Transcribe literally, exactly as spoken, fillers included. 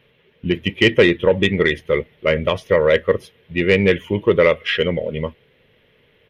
L'etichetta di Throbbing Gristle, la Industrial Records, divenne il fulcro della scena omonima.